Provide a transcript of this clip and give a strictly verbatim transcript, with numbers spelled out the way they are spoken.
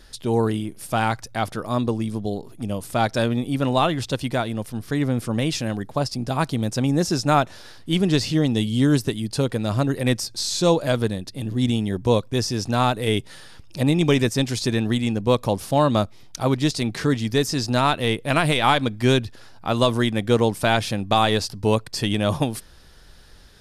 story, fact after unbelievable, you know, fact. I mean, even a lot of your stuff you got, you know, from Freedom of Information and requesting documents. I mean, this is not even just hearing the years that you took and the hundred, and it's so evident in reading your book. This is not a, and anybody that's interested in reading the book called Pharma, I would just encourage you. This is not a, and I, hey, I'm a good, I love reading a good old fashioned biased book to, you know,